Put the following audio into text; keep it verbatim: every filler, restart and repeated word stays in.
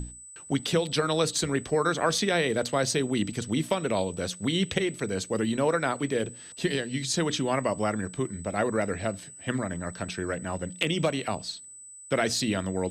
We killed journalists and reporters. Our C I A, that's why I say we, because we funded all of this. We paid for this, whether you know it or not, we did. You, you say what you want about Vladimir Putin, but I would rather have him running our country right now than anybody else that I see on the world